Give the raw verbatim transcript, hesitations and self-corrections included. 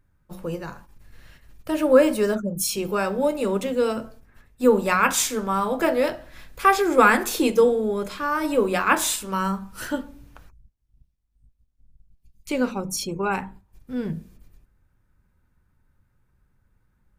回答。但是我也觉得很奇怪，蜗牛这个有牙齿吗？我感觉它是软体动物，它有牙齿吗？这个好奇怪。嗯。